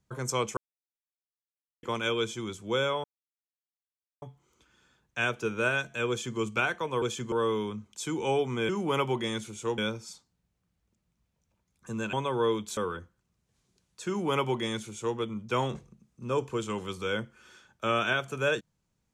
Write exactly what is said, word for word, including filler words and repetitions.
Arkansas on L S U as well. After that, L S U goes back on the L S U road to Ole Miss. Two winnable games for sure. Yes. And then on the road, sorry. Two winnable games for sure, but don't no pushovers there. Uh, after that,